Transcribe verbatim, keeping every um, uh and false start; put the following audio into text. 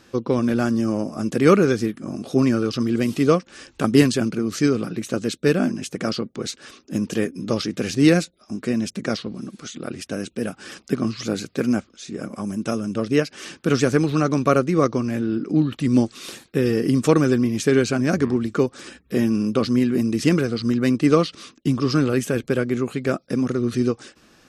Con el año anterior, es decir, con junio de dos mil veintidós, también se han reducido las listas de espera, en este caso, pues, entre dos y tres días, aunque en este caso, bueno, pues la lista de espera de consultas externas sí ha aumentado en dos días, pero si hacemos una comparativa con el último eh, informe del Ministerio de Sanidad que publicó en, dos mil, en diciembre de dos mil veintidós, incluso en la lista de espera quirúrgica hemos reducido